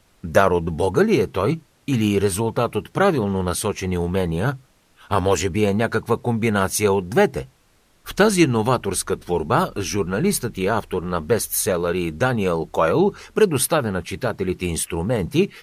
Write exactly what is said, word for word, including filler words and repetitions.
Дар от Бога ли е той или резултат от правилно насочени умения, а може би е някаква комбинация от двете? В тази новаторска творба журналистът и автор на бестселъри Даниел Койл предоставя на читателите инструменти,